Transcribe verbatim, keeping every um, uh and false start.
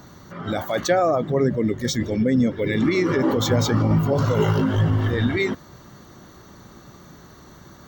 la fachada acorde con lo que es el convenio con el B I D. Esto se hace con fondos del B I D.